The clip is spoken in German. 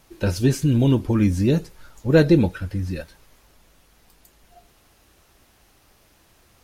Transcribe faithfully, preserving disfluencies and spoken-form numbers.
Das Wissen monopolisiert oder demokratisiert?